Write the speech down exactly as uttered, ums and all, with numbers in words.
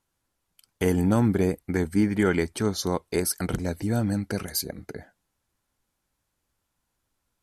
El nombre de vidrio lechoso es relativamente reciente.